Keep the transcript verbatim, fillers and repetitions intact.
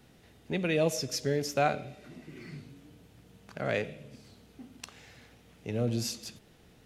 Anybody else experience that? All right. You know, just